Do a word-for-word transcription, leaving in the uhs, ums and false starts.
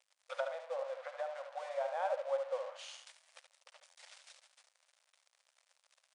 Sarmiento, ¿el Frente Amplio puede ganar o es todos?